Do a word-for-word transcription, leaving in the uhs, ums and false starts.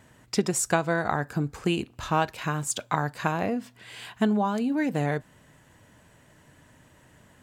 to discover our complete podcast archive. And while you are there,